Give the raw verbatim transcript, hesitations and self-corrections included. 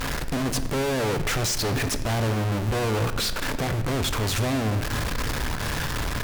In its bale it trusted its battering bulwarks, that boast was vain.